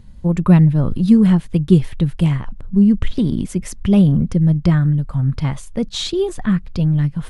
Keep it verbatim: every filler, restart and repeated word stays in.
Lord Grenville, you have the gift of gab. Will you please explain to Madame la Comtesse that she is acting like a